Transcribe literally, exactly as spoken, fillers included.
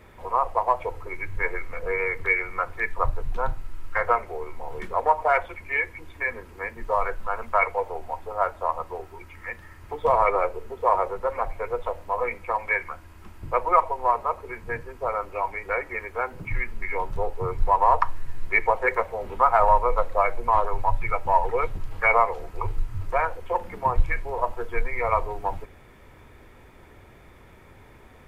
Ona daha çox kredit verilmə, e, verilməsi prosesinə qədəm qoyulmalıydı. Amma təəssüf ki, pis menecment, idarəetmənin bərbad olması hər sahədə olduğu kimi bu sahələrdə, bu sahədə də məqsədə çatmağa imkan vermədi. Və bu yaxınlarda prezidentin sərəncamı ilə yenidən iki yüz milyon manat ipoteka fonduna əlavə vəsaitin ayrılması ilə bağlı qərar oldu. Və çox güman ki, bu A S C-nin yaradılması